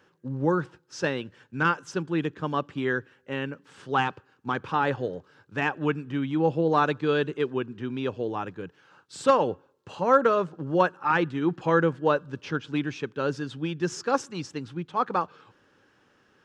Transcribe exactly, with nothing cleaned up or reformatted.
worth saying, not simply to come up here and flap my pie hole. That wouldn't do you a whole lot of good. It wouldn't do me a whole lot of good. So, part of what I do, part of what the church leadership does, is we discuss these things. We talk about